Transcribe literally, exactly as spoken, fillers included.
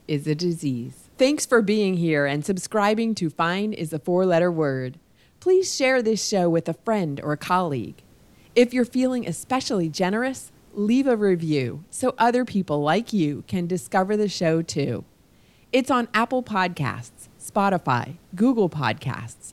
is a disease. Thanks for being here and subscribing to Fine is a Four-Letter Word. Please share this show with a friend or a colleague. If you're feeling especially generous, leave a review so other people like you can discover the show too. It's on Apple Podcasts, Spotify, Google Podcasts,